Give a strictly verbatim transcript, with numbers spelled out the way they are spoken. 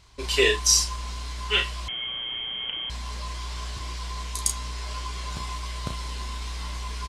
kids. Hmm.